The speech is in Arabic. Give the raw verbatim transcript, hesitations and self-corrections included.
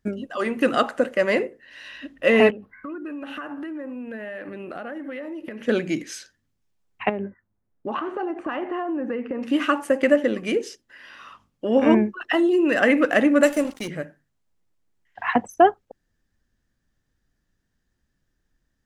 أكيد، او يمكن اكتر كمان. آه، حلو. المفروض ان حد من آه، من قرايبه يعني كان في الجيش. حلو. وحصلت ساعتها ان زي كان في حادثة كده في الجيش، وهو امم. قال لي ان قريبه قريبه ده كان فيها. حادثة.